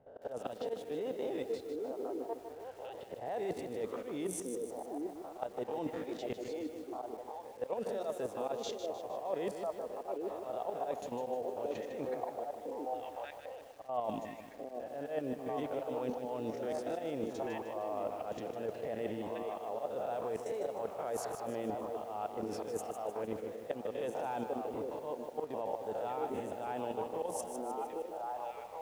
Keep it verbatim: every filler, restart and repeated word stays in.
Does the church believe in it? They have it in their creeds, but they don't preach it. They don't tell us as much about it, but I would like to know what you think. Um, and then William went on to explain to uh, John F. Kennedy uh, what the Bible said about Christ coming uh, in his first uh, when he came the first time. He told him about the dying, his dying on the cross.